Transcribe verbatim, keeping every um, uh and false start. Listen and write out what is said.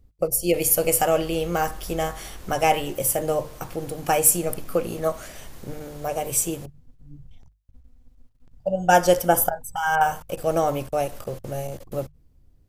consiglio, visto che sarò lì in macchina, magari essendo appunto un paesino piccolino, mm, magari sì, con un budget abbastanza economico, ecco, come, come-